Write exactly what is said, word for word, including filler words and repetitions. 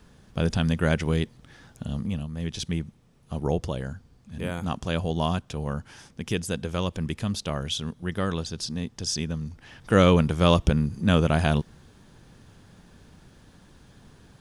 by the time they graduate, um, you know, maybe just be a role player and yeah. not play a whole lot, or the kids that develop and become stars. Regardless, it's neat to see them grow and develop and know that I had